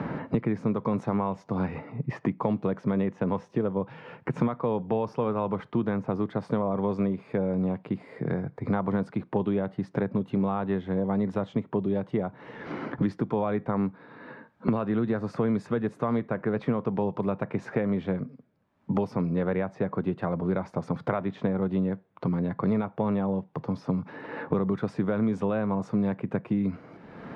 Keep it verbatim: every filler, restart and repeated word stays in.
Niekedy som dokonca mal z toho aj istý komplex menej cennosti, lebo keď som ako bohoslovec alebo študent sa zúčastňoval rôznych nejakých tých náboženských podujatí, stretnutí mládeže, evangelizačných podujatí a vystupovali tam mladí ľudia so svojimi svedectvami, tak väčšinou to bolo podľa takej schémy, že bol som neveriaci ako dieťa, alebo vyrastal som v tradičnej rodine, to ma nejako nenaplňalo, potom som urobil čosi veľmi zlé, mal som nejaký taký